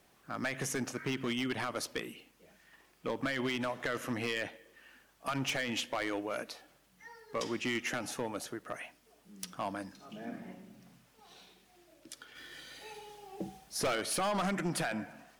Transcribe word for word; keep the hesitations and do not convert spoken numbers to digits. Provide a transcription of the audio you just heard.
Uh, make us into the people you would have us be. Lord, may we not go from here unchanged by your word, but would you transform us, we pray. Amen. Amen. So, Psalm one hundred ten.